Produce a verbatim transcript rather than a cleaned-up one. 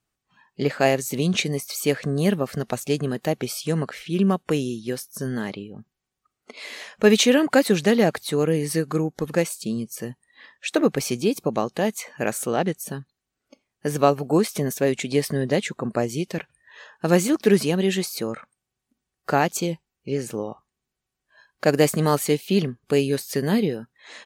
Лихая взвинченность всех нервов на последнем этапе съемок фильма по ее сценарию. По вечерам Катю ждали актеры из их группы в гостинице, чтобы посидеть, поболтать, расслабиться. Звал в гости на свою чудесную дачу композитор, возил к друзьям режиссер. Кате везло. Когда снимался фильм по ее сценарию,